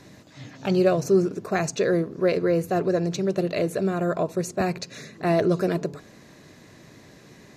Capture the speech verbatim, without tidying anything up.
And you'd also question or raise that within the chamber that it is a matter of respect, uh, looking at the